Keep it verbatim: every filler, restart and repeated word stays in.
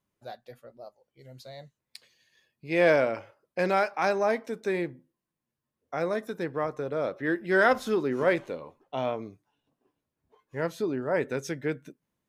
that different level. You know what I'm saying? Yeah. And I, I like that they, I like that they brought that up. You're, you're absolutely right though. Um, you're absolutely right. That's a good, th-